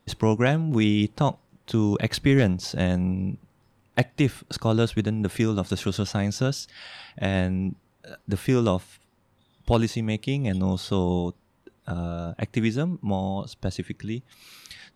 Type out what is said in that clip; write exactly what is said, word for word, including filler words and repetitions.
this program, we talk to experienced and active scholars within the field of the social sciences and the field of policy making and also uh, activism, more specifically,